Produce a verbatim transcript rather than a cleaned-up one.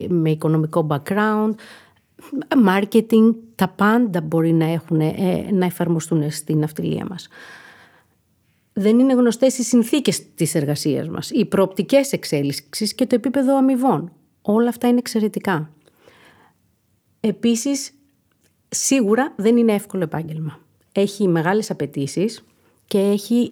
με οικονομικό background, marketing, τα πάντα μπορεί να, έχουν, να εφαρμοστούν στην ναυτιλία μας. Δεν είναι γνωστές οι συνθήκες της εργασίας μας, οι προοπτικές εξέλιξης και το επίπεδο αμοιβών. Όλα αυτά είναι εξαιρετικά. Επίσης, σίγουρα δεν είναι εύκολο επάγγελμα. Έχει μεγάλες απαιτήσεις και έχει